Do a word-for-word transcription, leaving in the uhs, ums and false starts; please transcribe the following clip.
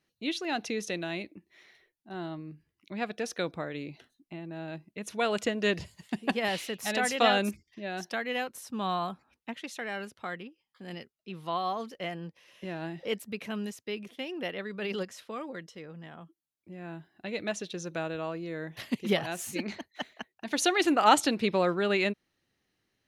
usually on Tuesday night. Um, we have a disco party, and uh, it's well attended. Yes, it started and it's fun. Out, yeah, started out small. Actually, started out as a party, and then it evolved, and yeah, it's become this big thing that everybody looks forward to now. Yeah, I get messages about it all year. People yes. asking, and for some reason, the Austin people are really into.